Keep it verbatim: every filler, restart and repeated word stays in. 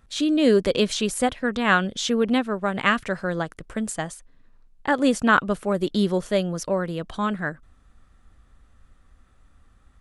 She knew that if she set her down, she would never run after her like the princess, at least not before the evil thing was already upon her.